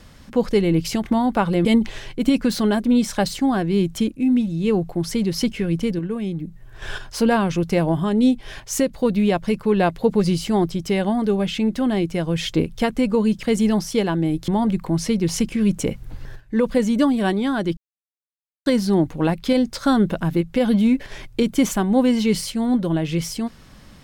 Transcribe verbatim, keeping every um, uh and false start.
portait l'élection par les était que son administration avait été humiliée au Conseil de sécurité de l'ONU. Cela, ajoutait Rouhani, s'est produit après que la proposition anti-Téhéran de Washington a été rejetée, catégorie présidentielle américaine, membre du Conseil de sécurité. Le président iranien a déclaré que la raison pour laquelle Trump avait perdu était sa mauvaise gestion dans la gestion